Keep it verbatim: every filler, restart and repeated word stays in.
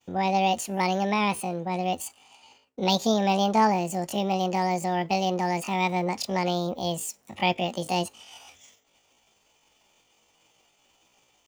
whether it's running a marathon, whether it's making a million dollars or two million dollars or a billion dollars, however much money is appropriate these days.